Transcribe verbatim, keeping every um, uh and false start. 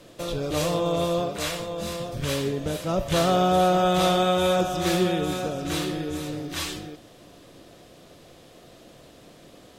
چرا هی به قفس میزنی؟